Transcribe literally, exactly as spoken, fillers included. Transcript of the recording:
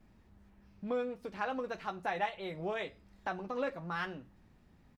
มึงสุดท้ายแล้วมึงจะทำใจได้เองเว้ยแต่มึงต้องเลิกกับมัน